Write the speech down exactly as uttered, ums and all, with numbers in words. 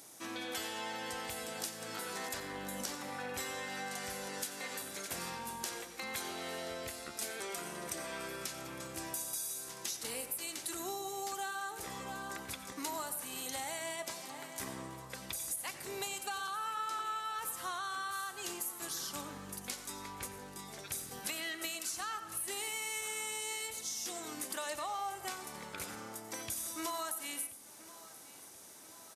Treu